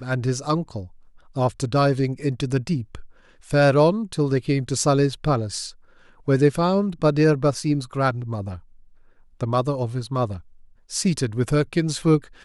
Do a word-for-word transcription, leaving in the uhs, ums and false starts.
and his uncle, after diving into the deep, fared on till they came to Saleh's palace, where they found Badr Basim's grandmother, the mother of his mother, seated with her kinsfolk